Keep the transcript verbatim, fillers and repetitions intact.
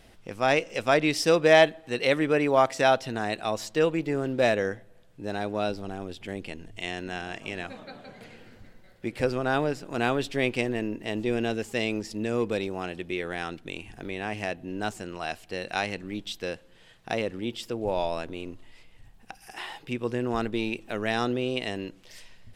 If I if I do so bad that everybody walks out tonight, I'll still be doing better than I was when I was drinking. And uh, you know, because when I was when I was drinking and, and doing other things, nobody wanted to be around me. I mean, I had nothing left. I had reached the I had reached the wall. I mean, people didn't want to be around me, and